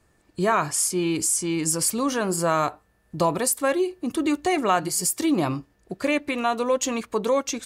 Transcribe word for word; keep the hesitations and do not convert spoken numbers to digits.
Ja, si, si zaslužen za dobre stvari in tudi v tej vladi se strinjam. Ukrepi na določenih področjih